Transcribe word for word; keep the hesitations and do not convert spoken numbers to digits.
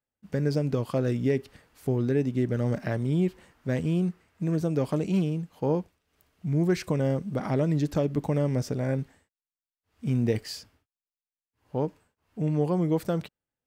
بنویسم داخل یک فولدر دیگه به نام امیر و این اینو بزنم داخل این. خب مووش کنم و الان اینجا تایپ بکنم مثلا ایندکس. خب اون موقع میگفتم که